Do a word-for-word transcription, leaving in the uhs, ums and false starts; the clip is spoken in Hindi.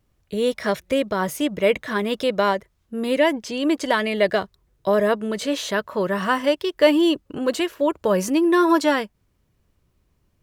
एक हफ्ते बासी ब्रेड खाने के बाद मेरा जी मिचलाने लगा और अब मुझे शक हो रहा है कि कहीं मुझे फूड पॉइज़निंग न हो जाए।